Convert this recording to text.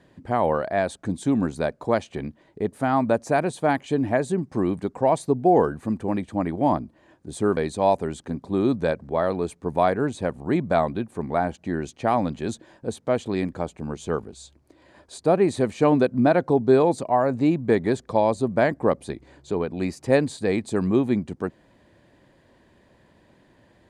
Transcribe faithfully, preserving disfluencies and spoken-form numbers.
Power asked consumers that question. It found that satisfaction has improved across the board from twenty twenty-one. The survey's authors conclude that wireless providers have rebounded from last year's challenges, especially in customer service. Studies have shown that medical bills are the biggest cause of bankruptcy, so at least ten states are moving to protect